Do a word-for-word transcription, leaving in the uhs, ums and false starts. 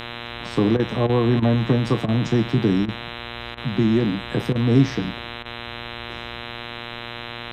So let our remembrance of Andrzej today be an affirmation